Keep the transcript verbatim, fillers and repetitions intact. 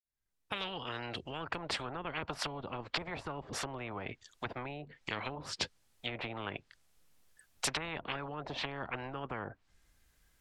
Hello and welcome to another episode of Give Yourself Some Leeway with me, your host, Eugene Lee. Today I want to share another